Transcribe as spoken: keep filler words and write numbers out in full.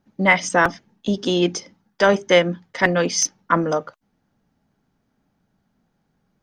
Nesaf, i gyd, doedd dim cynnwys amlwg.